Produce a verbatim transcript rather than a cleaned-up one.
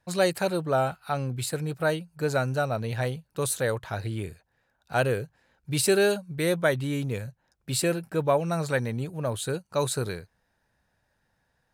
नांज्लायथारोब्ला आं बिसोरनिफ्राय गोजान जानानैहाय दस्रायाव थाहैयो आरो बिसोरो बे बायदियैनो बिसोर गोबाव नांज्लायनायनि उनावसो गावसोरो